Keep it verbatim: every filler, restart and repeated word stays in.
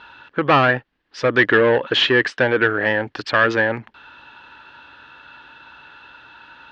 Goodbye, said the girl as she extended her hand to Tarzan.